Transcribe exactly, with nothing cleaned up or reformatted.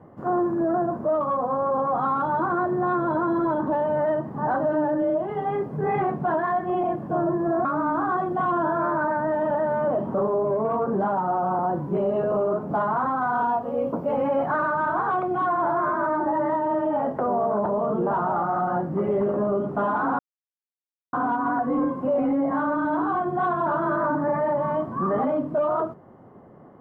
हमको आला है अगर इससे परे तुम आला है तो लाजे उतार के आला है तो लाजे उतार के आला है नहीं तो